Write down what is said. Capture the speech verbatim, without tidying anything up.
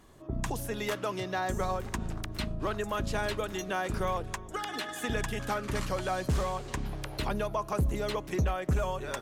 Pussy lay down in I road. Running my child, running I crowd. Select it and take your life crowd. And your back and steer up in I cloud. Yeah.